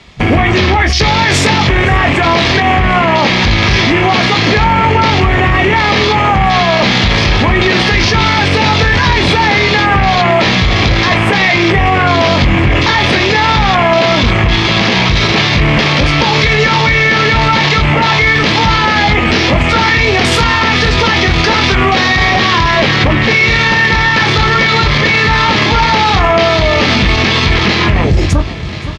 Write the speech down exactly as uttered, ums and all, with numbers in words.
When you were sure of something I don't know, you are so pure, why would I am low? When you say sure of something I say no, I say no, I say no. I spoke in your ear, you're like a dragonfly. I'm turning aside just like a crimson red eye. I'm beating an ass, I really beat up wrong.